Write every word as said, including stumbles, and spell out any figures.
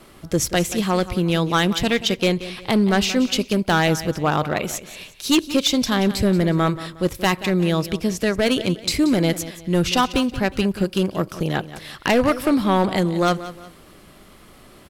the spicy jalapeno lime cheddar chicken, and mushroom chicken thighs with wild rice. Keep kitchen time to a minimum with Factor meals because they're ready in two minutes, no shopping, prepping, cooking, or cleanup. I work from home and love